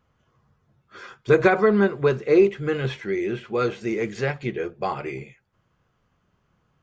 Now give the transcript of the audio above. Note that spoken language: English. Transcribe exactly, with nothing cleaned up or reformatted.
The government with eight ministries was the executive body.